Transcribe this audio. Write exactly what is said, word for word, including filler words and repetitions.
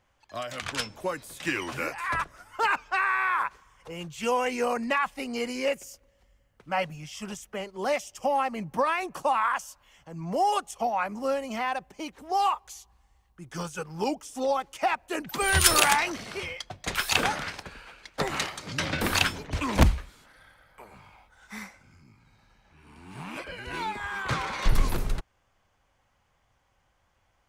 I have grown quite skilled at... Enjoy your nothing, idiots! Maybe you should have spent less time in brain class and more time learning how to pick locks. Because it looks like Captain Boomerang...